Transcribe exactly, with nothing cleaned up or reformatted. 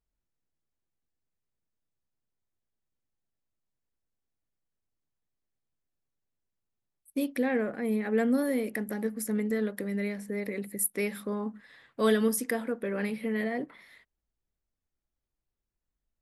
Sí, claro. Eh, hablando de cantantes, justamente de lo que vendría a ser el festejo o la música afroperuana en general.